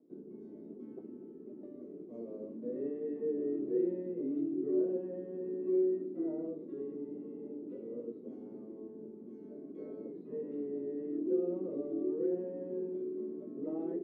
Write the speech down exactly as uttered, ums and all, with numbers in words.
Amazing grace, how sweet the sound that saved a wretch like